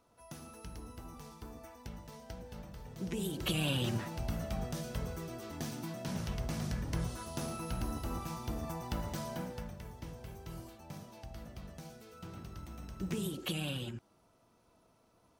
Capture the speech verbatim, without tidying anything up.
The game. The game.